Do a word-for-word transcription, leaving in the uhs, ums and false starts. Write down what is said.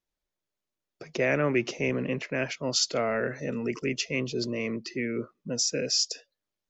Pagano became an international star and legally changed his name to Maciste.